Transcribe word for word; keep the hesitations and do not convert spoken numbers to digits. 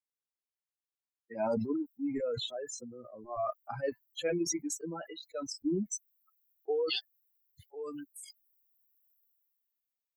Ja, Bundesliga ist scheiße, ne? Aber halt Champions League ist immer echt ganz gut. Und, und